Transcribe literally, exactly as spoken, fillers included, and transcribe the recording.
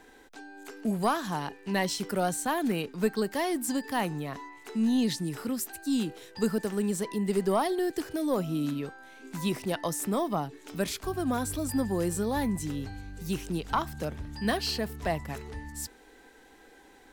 Увага! Наші круасани викликають звикання. Ніжні, хрусткі, виготовлені за індивідуальною технологією. Їхня основа – вершкове масло з Нової Зеландії. Їхній автор – наш шеф-пекар.